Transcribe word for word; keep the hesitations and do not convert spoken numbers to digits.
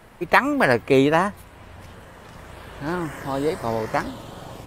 cái trắng mà là kỳ ta, hoa giấy màu trắng.